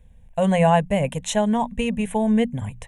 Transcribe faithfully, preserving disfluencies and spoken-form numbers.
Only I beg it shall not be before midnight.